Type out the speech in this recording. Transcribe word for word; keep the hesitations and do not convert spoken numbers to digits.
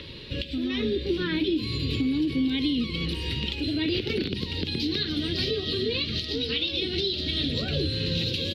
সোনাম কুমারী সোনাম কুমারী তোর বাড়ি এখানে? না, আমার বাড়ি ওখানে।